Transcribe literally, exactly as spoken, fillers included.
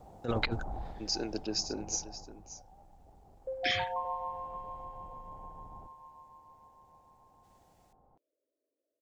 Okay. It's in the distance. distance.